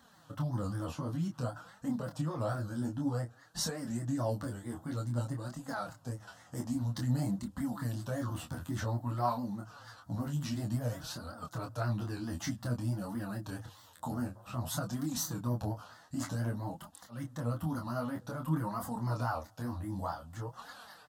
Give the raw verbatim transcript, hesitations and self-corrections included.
della sua vita, in particolare delle due serie di opere, che è quella di Matematica Arte e di Nutrimenti, più che il Tellus, perché diciamo quello ha un, un'origine diversa, trattando delle cittadine ovviamente come sono state viste dopo il terremoto. Letteratura, ma la letteratura è una forma d'arte, è un linguaggio,